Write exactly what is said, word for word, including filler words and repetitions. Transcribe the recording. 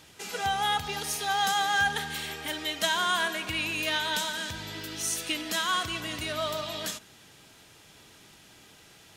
Propio sol, él me da alegrías que nadie me dio.